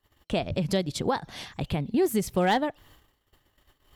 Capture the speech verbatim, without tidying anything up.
che e già dice well, I can use this forever.